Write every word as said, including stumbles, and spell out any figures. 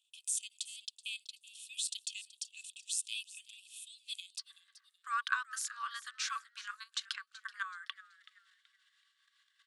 Consented, and first attempt after staying under a full minute. Brought out the small leather trunk belonging to Captain Bernard.